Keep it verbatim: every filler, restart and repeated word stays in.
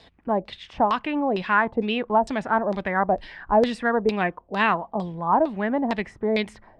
like shockingly high to me. Last time I saw, I don't remember what they are, but I just remember being like, wow, a lot of women have experienced